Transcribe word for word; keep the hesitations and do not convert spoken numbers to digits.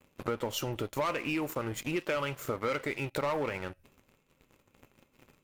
Wurdt al sûnt de twadde iuw fan ús iertelling ferwurke yn trouringen.